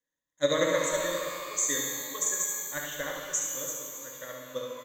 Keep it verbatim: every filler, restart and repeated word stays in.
Agora eu quero saber você, como vocês acharam esse bus, como vocês acharam o banco?